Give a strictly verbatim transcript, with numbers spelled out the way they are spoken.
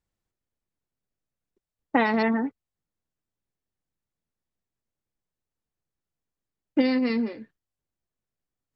হ্যাঁ, হ্যাঁ, হ্যাঁ। হুম, হুম, হুম।